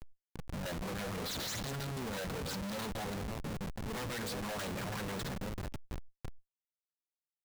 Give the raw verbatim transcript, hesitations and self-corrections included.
that whatever is silly, whatever is noble, whatever is annoying, no one knows